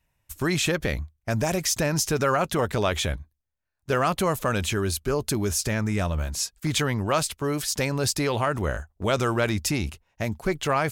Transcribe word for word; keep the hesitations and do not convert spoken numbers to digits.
free shipping, and that extends to their outdoor collection. Their outdoor furniture is built to withstand the elements, featuring rust-proof stainless steel hardware, weather-ready teak, and quick-dry